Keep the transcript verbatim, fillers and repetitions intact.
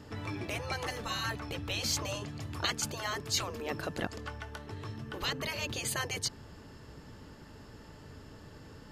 दिन मंगलवार ते पेश ने अज दियां चोणवीआं खबरां। वध रहे केसां दे